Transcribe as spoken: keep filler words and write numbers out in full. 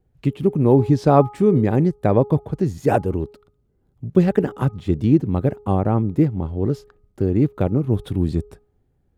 کچنک نوٚو حساب چھ میانہ توقع کھۄتہٕ زیادٕ رُت۔ بہٕ ہیٚکہٕ نہٕ اتھ جدید مگر آرام دہ ماحولس تعریف کرنہ رُس روٗزتھ۔